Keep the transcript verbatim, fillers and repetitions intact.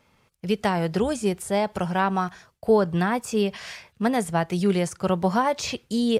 Вітаю, друзі! Це програма «Код нації». Мене звати Юлія Скоробогач, і